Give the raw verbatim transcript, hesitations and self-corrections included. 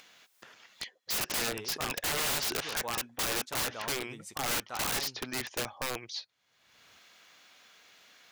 Citizens in areas affected by the typhoon are advised to leave their homes.